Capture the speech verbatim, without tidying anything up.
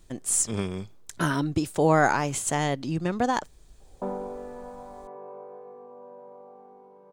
mm-hmm. um, before I said, you remember that